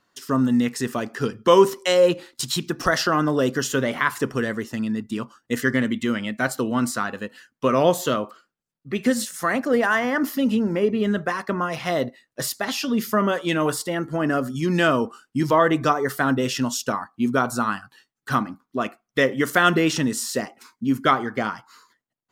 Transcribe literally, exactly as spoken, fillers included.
from the Knicks if I could. Both, A, to keep the pressure on the Lakers so they have to put everything in the deal if you're going to be doing it. That's the one side of it. But also because, frankly, I am thinking maybe in the back of my head, especially from a, you know, a standpoint of, you know, you've already got your foundational star. You've got Zion coming. Like, that your foundation is set. You've got your guy.